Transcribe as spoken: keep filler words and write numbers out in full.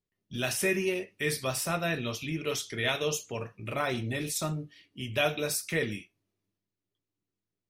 La serie es basada en los libros creados por Ray Nelson y Douglas Kelly.